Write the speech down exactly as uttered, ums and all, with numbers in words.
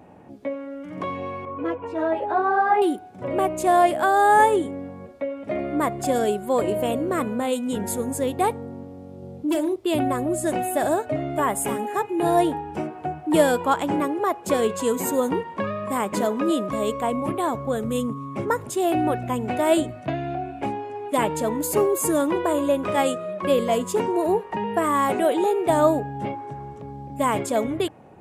Mặt trời ơi, mặt trời ơi! Mặt trời vội vén màn mây nhìn xuống dưới đất. Những tia nắng rực rỡ tỏa sáng khắp nơi. Nhờ có ánh nắng mặt trời chiếu xuống, gà trống nhìn thấy cái mũ đỏ của mình mắc trên một cành cây. Gà trống sung sướng bay lên cây để lấy chiếc mũ và đội lên đầu. Gà trống định